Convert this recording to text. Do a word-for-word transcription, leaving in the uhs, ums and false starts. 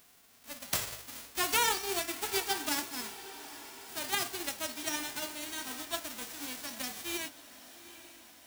ka gaya mu wani kuɗi zan baka sadakin da ka biya na aure na Abubakar Bashir mai sadda shi